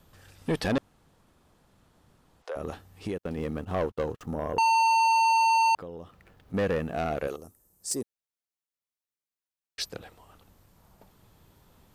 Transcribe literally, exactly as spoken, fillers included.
Nythän täällä Hietaniemen hautausmaalla meren äärellä sinne.